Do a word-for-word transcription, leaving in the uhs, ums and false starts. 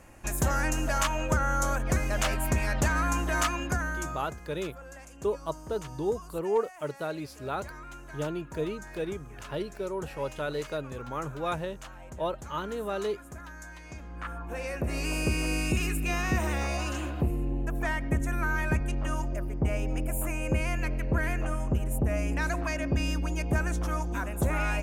की बात करें तो अब तक दो करोड़ अड़तालीस लाख यानी करीब करीब ढाई करोड़ शौचालय का निर्माण हुआ है और आने वाले